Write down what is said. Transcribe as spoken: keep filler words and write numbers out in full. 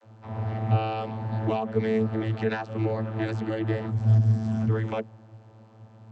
Um, welcoming, you can ask for more. You have a great day. Very much.